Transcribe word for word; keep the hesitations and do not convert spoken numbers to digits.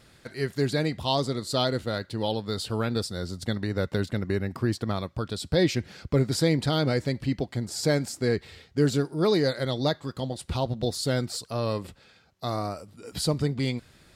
If there's any positive side effect to all of this horrendousness, it's going to be that there's going to be an increased amount of participation. But at the same time, I think people can sense that there's a really a, an electric, almost palpable sense of uh, something being